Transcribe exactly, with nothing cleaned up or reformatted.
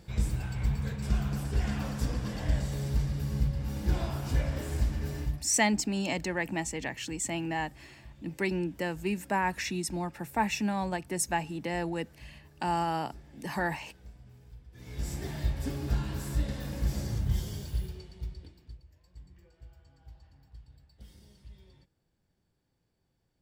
Sent me a direct message actually saying that bring the Viv back, she's more professional, like this Vahide with uh, her